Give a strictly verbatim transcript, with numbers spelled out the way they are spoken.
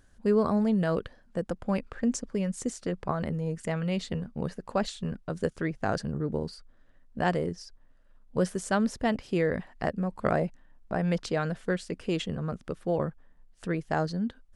We will only note that the point principally insisted upon in the examination was the question of the three thousand rubles. That is, was the sum spent here at Mokroe by Michi on the first occasion a month before three thousand